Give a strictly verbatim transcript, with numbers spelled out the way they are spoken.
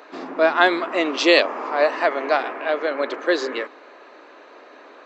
But I'm in jail. I haven't got, I haven't went to prison yet.